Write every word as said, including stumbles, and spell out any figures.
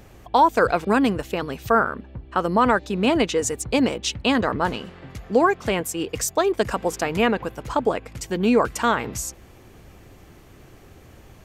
author of Running the Family Firm: How the Monarchy Manages Its Image and Our Money. Laura Clancy explained the couple's dynamic with the public to the New York Times.